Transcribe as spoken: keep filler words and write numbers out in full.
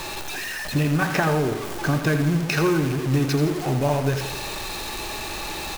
Les maquereaux, quant à lui, creusent des trous au bord des...